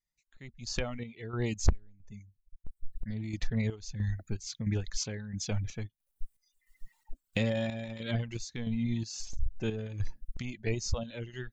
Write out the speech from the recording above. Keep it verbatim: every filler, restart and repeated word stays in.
creepy sounding air raid siren thing. Maybe a tornado siren, but it's gonna be like a siren sound effect. And I'm just gonna use the Beat Baseline editor